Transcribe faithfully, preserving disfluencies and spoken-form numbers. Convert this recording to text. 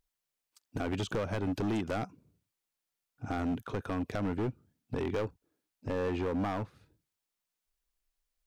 Now if you just go ahead and delete that and click on camera view, there you go, there's your mouth